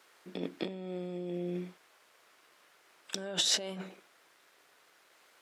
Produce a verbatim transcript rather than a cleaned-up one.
Mm, no lo sé.